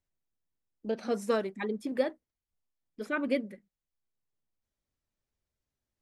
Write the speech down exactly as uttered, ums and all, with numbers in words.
بتهزري اتعلمتيه بجد؟ ده صعب جدا.